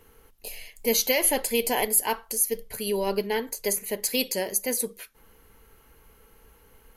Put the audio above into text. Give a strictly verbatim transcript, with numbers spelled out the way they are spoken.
Der Stellvertreter eines Abtes wird Prior genannt, dessen Vertreter ist der Sub.